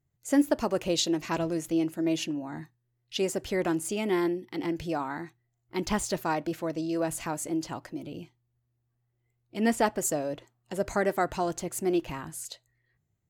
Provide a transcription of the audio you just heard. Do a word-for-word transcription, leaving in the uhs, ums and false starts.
Since the publication of How to Lose the Information War, she has appeared on C N N and N P R and testified before the U S House Intel Committee. In this episode, as a part of our Politics minicast,